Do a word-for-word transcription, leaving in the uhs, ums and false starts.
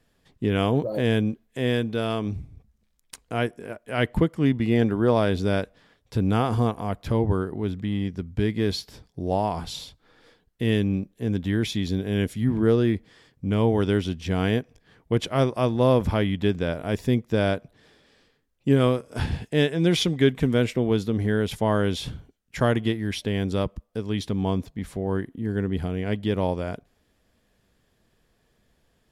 you know, right. and, and, um, I, I quickly began to realize that to not hunt October was be the biggest loss in, in the deer season. And if you really know where there's a giant, which I, I love how you did that. I think that, you know, and, and there's some good conventional wisdom here as far as try to get your stands up at least a month before you're going to be hunting. I get all that.